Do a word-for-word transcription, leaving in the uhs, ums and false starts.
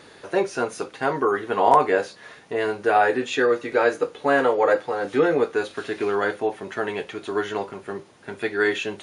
I think since September, even August, and uh, I did share with you guys the plan on what I plan on doing with this particular rifle, from turning it to its original config configuration